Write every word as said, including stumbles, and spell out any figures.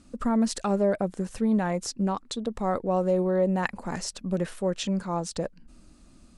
He promised other of the three knights not to depart while they were in that quest, but if fortune caused it.